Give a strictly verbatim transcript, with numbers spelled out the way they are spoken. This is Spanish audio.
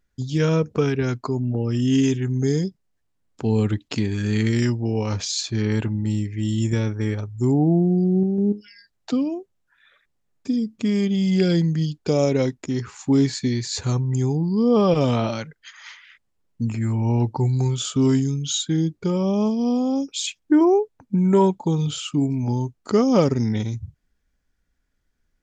Ya para como irme, porque debo hacer mi vida de adulto, te quería invitar a que fueses a mi hogar. Yo, como soy un cetáceo, no consumo carne.